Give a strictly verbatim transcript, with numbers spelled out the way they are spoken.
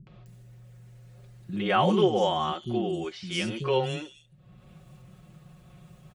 寥落古行宫。